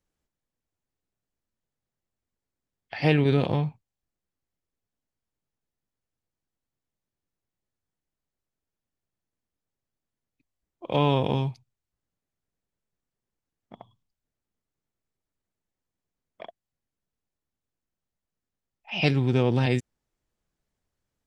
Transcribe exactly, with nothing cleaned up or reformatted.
حلو ده، اه. اه، اه. حلو ده والله.